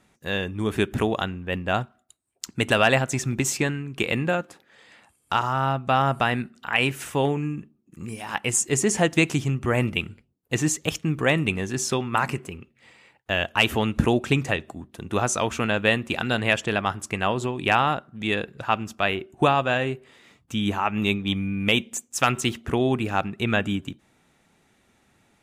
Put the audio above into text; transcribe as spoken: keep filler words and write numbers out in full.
äh, nur für Pro-Anwender. Mittlerweile hat sich es ein bisschen geändert, aber beim iPhone, ja, es, es ist halt wirklich ein Branding. Es ist echt ein Branding, es ist so Marketing. Äh, iPhone Pro klingt halt gut. Und du hast auch schon erwähnt, die anderen Hersteller machen es genauso. Ja, wir haben es bei Huawei, die haben irgendwie Mate zwanzig Pro, die haben immer die, die